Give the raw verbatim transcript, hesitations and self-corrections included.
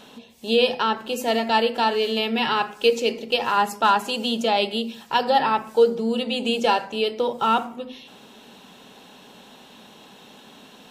ये आपके सरकारी कार्यालय में आपके क्षेत्र के आसपास ही दी जाएगी। अगर आपको दूर भी दी जाती है तो आप